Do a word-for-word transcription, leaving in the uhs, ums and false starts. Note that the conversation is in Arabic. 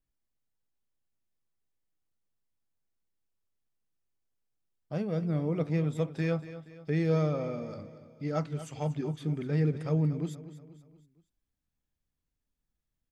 ايوه يا ابني، انا بقول لك هي بالظبط، هي هي هي اكل الصحاب دي، اقسم بالله هي اللي بتهون. بص،